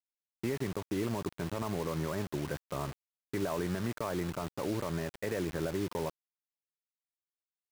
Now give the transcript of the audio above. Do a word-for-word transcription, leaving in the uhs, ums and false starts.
Tiesin toki ilmoituksen sanamuodon jo entuudestaan, sillä olimme Mikaelin kanssa uhranneet edellisellä viikolla